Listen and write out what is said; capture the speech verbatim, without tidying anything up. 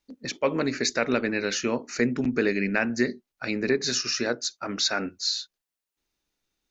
Es pot manifestar la veneració fent un pelegrinatge a indrets associats amb sants.